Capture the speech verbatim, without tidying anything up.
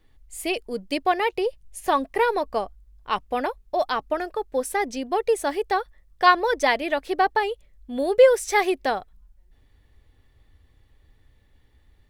ସେ ଉଦ୍ଦୀପନାଟି ସଂକ୍ରାମକ! ଆପଣ ଓ ଆପଣଙ୍କ ପୋଷା ଜୀବଟି ସହିତ କାମ ଜାରି ରଖିବା ପାଇଁ ମୁଁ ବି ଉତ୍ସାହିତ।